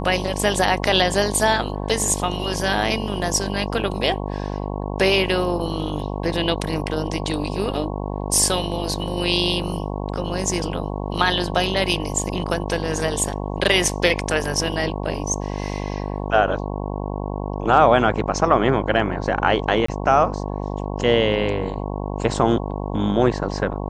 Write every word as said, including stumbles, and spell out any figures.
bailar salsa. Acá la salsa pues es famosa en una zona de Colombia, pero, pero no, por ejemplo, donde yo vivo somos muy, ¿cómo decirlo? Malos bailarines en cuanto a la salsa respecto a esa zona del país. Claro. No, bueno, aquí pasa lo mismo, créeme. O sea, hay, hay estados que, que son muy salseros.